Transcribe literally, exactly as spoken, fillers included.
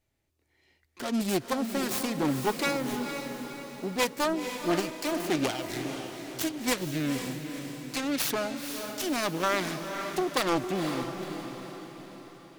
Comme il est enfoncé dans le bocage, au béton, on est qu'un feuillage, qu'une verdure, qu'un champ, qu'un ombrage, tout alentour.